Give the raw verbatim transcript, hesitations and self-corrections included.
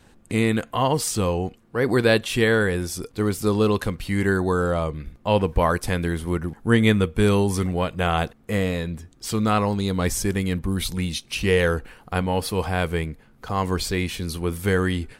And also, right where that chair is, there was the little computer where um, all the bartenders would ring in the bills and whatnot. And so not only am I sitting in Bruce Lee's chair, I'm also having conversations with very